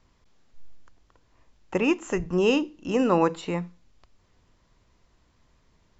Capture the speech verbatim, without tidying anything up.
тридцать дней и ночи